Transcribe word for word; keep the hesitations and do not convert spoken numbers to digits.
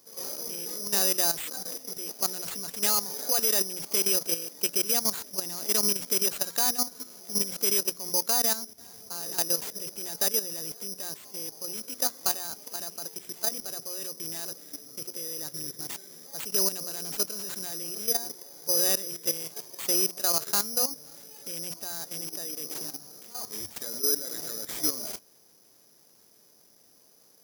eh, una de las, de cuando nos imaginábamos cuál era el ministerio que, que queríamos, bueno, era un ministerio cercano, un ministerio que convocara a, a los destinatarios de las distintas eh, políticas para, para participar y para poder opinar este, de las mismas. Así que bueno, para nosotros es una alegría poder este, seguir trabajando en esta, en esta dirección. Se habló de la restauración.